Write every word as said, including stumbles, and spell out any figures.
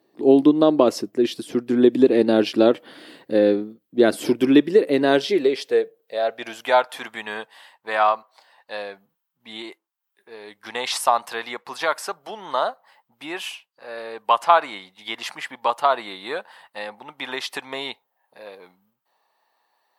olduğundan bahsettiler. İşte sürdürülebilir enerjiler, e, yani sürdürülebilir enerjiyle işte eğer bir rüzgar türbünü veya e, bir e, güneş santrali yapılacaksa bununla bir e, bataryayı, gelişmiş bir bataryayı e, bunu birleştirmeyi e,